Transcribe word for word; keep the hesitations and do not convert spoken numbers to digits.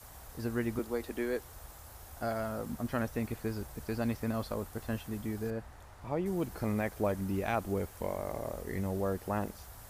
is a really good way to do it. Um, I'm trying to think if there's if there's anything else I would potentially do there. How you would connect like the ad with, uh, you know, where it lands?